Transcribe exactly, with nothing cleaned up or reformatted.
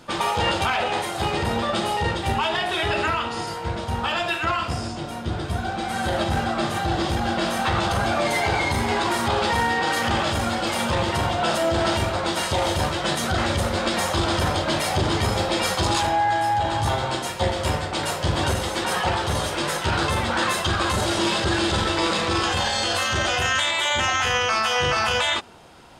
Hi. I like to hit the drums. I like the drums.